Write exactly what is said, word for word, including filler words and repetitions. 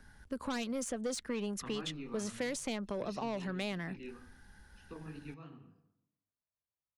The quietness of this greeting speech was a fair sample of all her manner.